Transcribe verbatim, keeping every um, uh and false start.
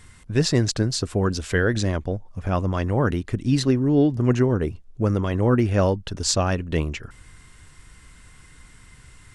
This instance affords a fair example of how the minority could easily rule the majority when the minority held to the side of danger.